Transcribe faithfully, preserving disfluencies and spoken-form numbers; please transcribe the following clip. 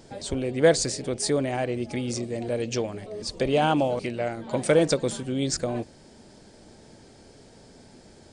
sulle diverse situazioni e aree di crisi della regione. Speriamo che la conferenza costituisca un